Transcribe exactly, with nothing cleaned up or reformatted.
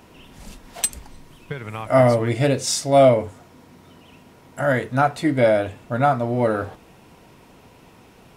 Bit of an awkward Oh, swing. We hit it slow. Alright, not too bad. We're not in the water.